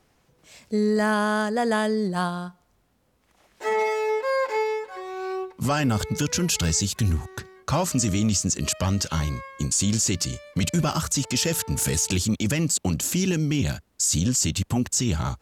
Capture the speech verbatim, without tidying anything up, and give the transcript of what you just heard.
La la la la. Weihnachten wird schon stressig genug. Kaufen Sie wenigstens entspannt ein in Seal City. Mit über achtzig Geschäften, festlichen Events und vielem mehr. seal city punkt c h